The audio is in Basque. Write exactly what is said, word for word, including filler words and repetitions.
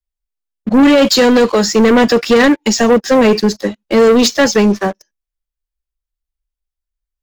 Gure etxe ondoko zinematokian ezagutzen gaituzte, edo bistaz behintzat.